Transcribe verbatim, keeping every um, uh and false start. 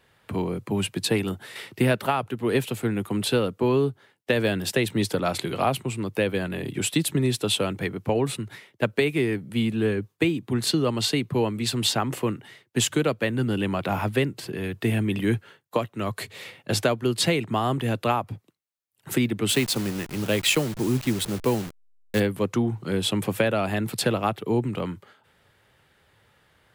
på, på hospitalet. Det her drab, det blev efterfølgende kommenteret af både daværende statsminister Lars Løkke Rasmussen og daværende justitsminister Søren Pape Poulsen, der begge ville bede politiet om at se på, om vi som samfund beskytter bandemedlemmer, der har vendt øh, det her miljø godt nok. Altså, der er jo blevet talt meget om det her drab, fordi det blev set som en, en reaktion på udgivelsen af bogen, øh, hvor du øh, som forfatter og han fortæller ret åbent om,